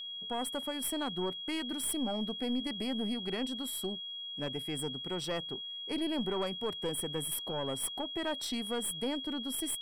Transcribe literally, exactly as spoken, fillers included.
A proposta foi o senador Pedro Simon, do P M D B do Rio Grande do Sul. Na defesa do projeto, ele lembrou a importância das escolas cooperativas dentro do sistema.